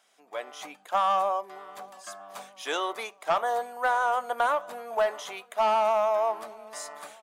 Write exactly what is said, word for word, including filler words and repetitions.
When she comes, she'll be coming round the mountain when she comes.